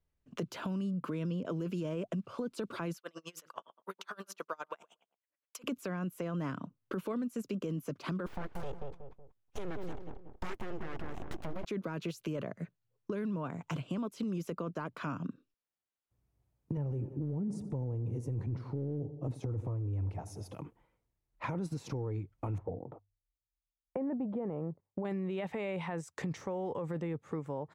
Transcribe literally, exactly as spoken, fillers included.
The Tony, Grammy, Olivier, and Pulitzer Prize-winning musical returns to Broadway. Tickets are on sale now. Performances begin September fourteenth. Hamilton, back on Broadway at the Richard Rogers Theater. Learn more at hamilton musical dot com. Natalie, once Boeing is in control of certifying the MCAS system, how does the story unfold? In the beginning, when the F A A has control over the approval,